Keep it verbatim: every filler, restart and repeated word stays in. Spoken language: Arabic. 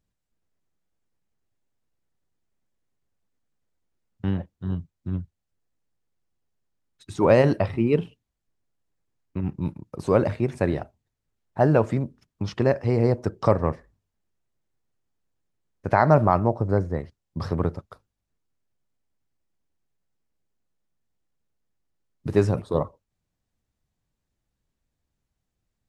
مم. مم. مم. سؤال اخير. م- م- سؤال اخير سريع. هل لو في مشكله هي هي بتتكرر، تتعامل مع الموقف ده ازاي بخبرتك؟ بتزهق بسرعه.